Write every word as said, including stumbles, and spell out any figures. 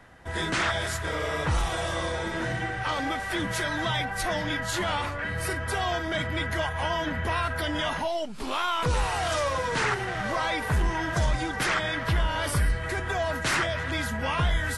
I'm the future like Tony Jaa, so don't make me go on back on your whole block. Right through all you damn guys, cut off jet these wires.